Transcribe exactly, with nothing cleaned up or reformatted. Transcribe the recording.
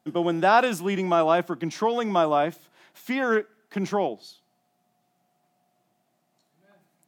But when that is leading my life or controlling my life, fear controls.